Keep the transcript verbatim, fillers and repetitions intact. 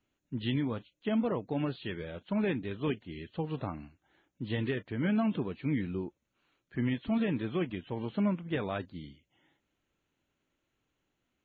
Geneva Chamber of Commerce shebe Chonglen de Zogi Soksutang, Jende Tumenang Tuba Chungyulu, Pumi Chonglen de Zogi Soksusanang Tubya Lagi.